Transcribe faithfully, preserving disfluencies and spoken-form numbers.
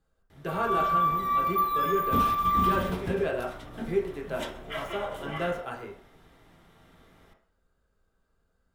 दहा लाखांहून अधिक पर्यटक या धबधब्याला भेट देतात असा अंदाज आहे.